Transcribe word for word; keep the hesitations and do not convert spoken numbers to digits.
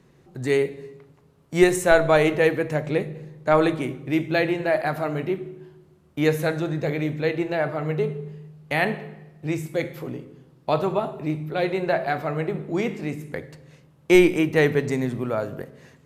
যে yes sir বা এই টাইপের থাকলে তাহলে কি replied in the affirmative, yes sir যদি থাকে replied in the affirmative and রিসপেক্টফুলি, অথবা replied in the affirmative with respect, এই এই টাইপের জিনিসগুলো আসবে।